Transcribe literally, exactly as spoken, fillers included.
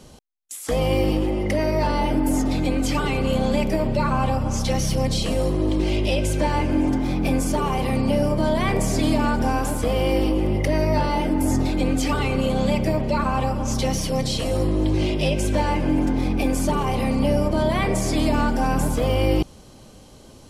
Cigarettes in tiny liquor bottles, just what you'd expect inside her new Balenciaga. Cigarettes in tiny liquor bottles, just what you'd expect inside her new Balenciaga.